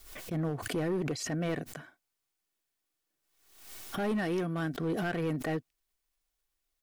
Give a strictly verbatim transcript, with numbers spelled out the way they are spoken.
ja nuuhkia yhdessä merta. Aina ilmaantui arjen täyttä